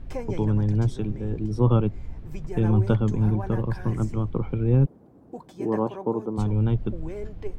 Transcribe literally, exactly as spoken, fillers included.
كنت من الناس اللي اللي ظهرت في منتخب إنجلترا أصلا قبل ما تروح الريال، وراح برضه مع اليونايتد